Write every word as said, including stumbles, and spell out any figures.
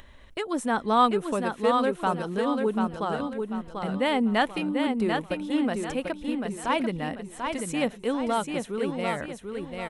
It was not long before the fiddler found a little wooden plug, and then nothing would do but he must take a peep inside the nut to see if ill luck was really there.